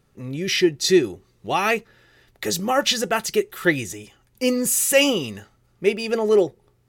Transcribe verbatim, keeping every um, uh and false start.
And you should too. Why? Because March is about to get crazy. Insane. Maybe even a little